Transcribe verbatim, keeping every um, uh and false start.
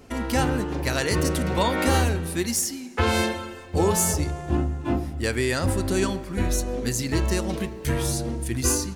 Car elle était toute bancale, Félicie aussi. Il y avait un fauteuil en plus, mais il était rempli de puces, Félicie.